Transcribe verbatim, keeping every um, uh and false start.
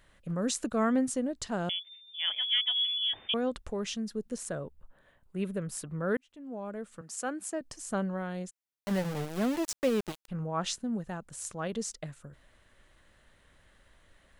Immerse the garments in a tub. Boiled portions with the soap. Leave them submerged in water from sunset to sunrise, and then the youngest baby can wash them without the slightest effort.